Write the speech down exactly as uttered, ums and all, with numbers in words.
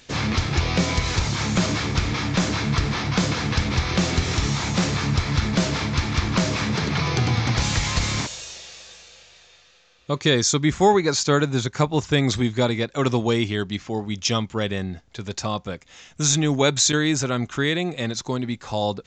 Okay, so before we get started, there's a couple of things we've got to get out of the way here before we jump right in to the topic. This is a new web series that I'm creating, and it's going to be called